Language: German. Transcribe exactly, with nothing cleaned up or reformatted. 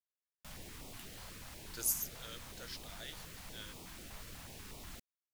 Das äh, unterstreicht äh,